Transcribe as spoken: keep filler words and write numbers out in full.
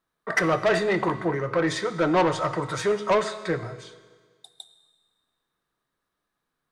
que la pàgina incorpori l'aparició de noves aportacions als temes.